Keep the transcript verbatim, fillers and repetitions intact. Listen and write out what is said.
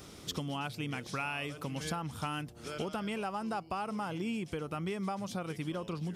como Ashley McBryde, como Sam Hunt o también la banda Parma Lee, pero también vamos a recibir a otros muchos